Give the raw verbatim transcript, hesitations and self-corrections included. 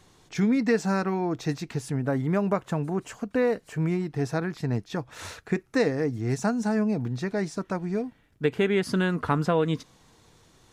주미대사로 재직했습니다. 이명박 정부 초대 주미대사를 지냈죠. 그때 예산 사용에 문제가 있었다고요? 네, 케이비에스는 감사원이